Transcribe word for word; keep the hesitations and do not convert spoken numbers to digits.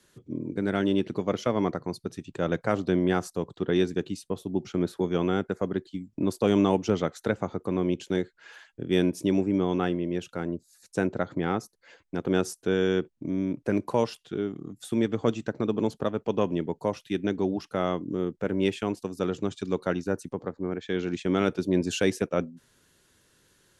generalnie nie tylko Warszawa ma taką specyfikę, ale każde miasto, które jest w jakiś sposób uprzemysłowione, te fabryki no, stoją na obrzeżach, w strefach ekonomicznych, więc nie mówimy o najmie mieszkań w centrach miast. Natomiast ten koszt w sumie wychodzi tak na dobrą sprawę podobnie, bo koszt jednego łóżka per miesiąc to w zależności od lokalizacji, poprawmy się, jeżeli się mylę, to jest między sześćset a